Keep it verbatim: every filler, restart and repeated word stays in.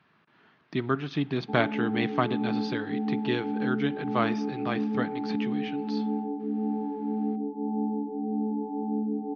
The emergency dispatcher may find it necessary to give urgent advice in life-threatening situations.